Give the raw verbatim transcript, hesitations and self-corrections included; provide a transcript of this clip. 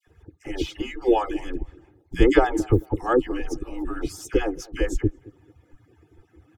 and she wanted, they got into arguments over Seth's basic